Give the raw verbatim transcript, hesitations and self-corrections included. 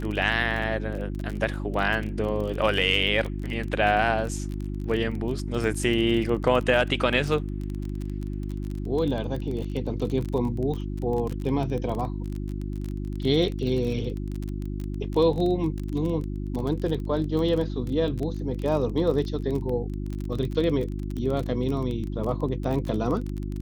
celular, andar jugando o leer mientras voy en bus. No sé si cómo te va a ti con eso. Uy, la verdad que viajé tanto tiempo en bus por temas de trabajo que eh, después hubo un, un momento en el cual yo ya me subía al bus y me quedaba dormido. De hecho, tengo otra historia. Me iba camino a mi trabajo que estaba en Calama